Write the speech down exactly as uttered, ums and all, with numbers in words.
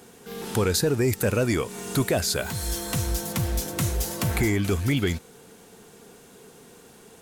Por hacer de esta radio tu casa. Que el dos mil veinte